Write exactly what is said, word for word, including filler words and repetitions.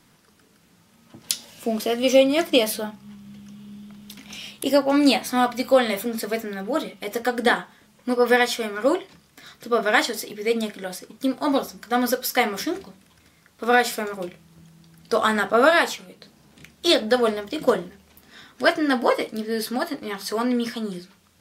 Функция движения кресла. И как по мне, самая прикольная функция в этом наборе, это когда мы поворачиваем руль, то поворачиваются и передние колеса. И таким образом, когда мы запускаем машинку, поворачиваем руль, то она поворачивает. И это довольно прикольно. В этом наборе не предусмотрен инерционный механизм.